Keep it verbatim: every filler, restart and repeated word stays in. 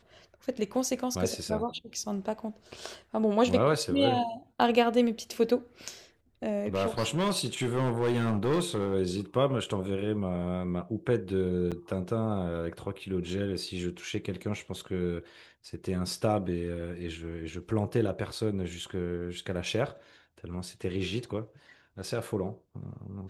En fait, les conséquences que Ouais, ça c'est peut ça. avoir, je crois qu'ils ne s'en rendent pas compte. Enfin bon, moi, je vais Ouais, ouais, c'est continuer à, vrai. à regarder mes petites photos. Euh, et puis, Bah on- franchement, si tu veux envoyer un dos, euh, n'hésite pas. Moi, je t'enverrai ma, ma houppette de Tintin euh, avec trois kilos de gel. Et si je touchais quelqu'un, je pense que c'était un stab et, euh, et je, et je plantais la personne jusque, jusqu'à la chair, tellement c'était rigide, quoi. Assez affolant. Euh,